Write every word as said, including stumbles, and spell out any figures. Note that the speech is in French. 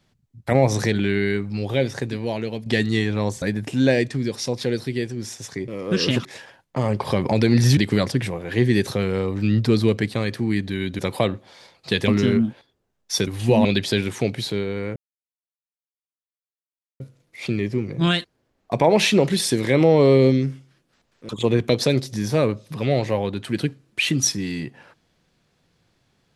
Vraiment, ce serait le... Mon rêve serait de voir l'Europe gagner, genre, ça, et d'être là et tout, de ressentir le truc et tout, ça serait Le euh, chien. incroyable. En deux mille dix-huit, j'ai découvert un truc, j'aurais rêvé d'être euh, nid d'oiseau à Pékin et tout, et de, de... c'est incroyable. Qui a été le... Effectivement. C'est de voir un dépistage de fou, en plus, euh, Chine et tout, mais... Ouais. Apparemment, Chine, en plus, c'est vraiment... Euh... Quand j'entendais Papsan qui disait ça, euh, vraiment, genre, de tous les trucs, Chine, c'est...